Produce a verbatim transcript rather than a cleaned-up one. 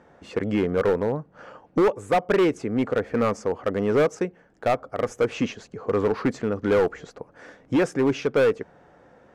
Сергея Миронова о запрете микрофинансовых организаций как ростовщических, разрушительных для общества. Если вы считаете,